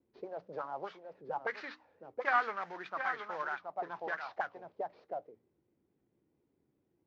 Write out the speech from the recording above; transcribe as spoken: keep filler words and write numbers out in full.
να την ξαναδώσεις, να παίξεις και άλλο να μπορείς να πάρεις φορά και να φτιάξεις κάτι.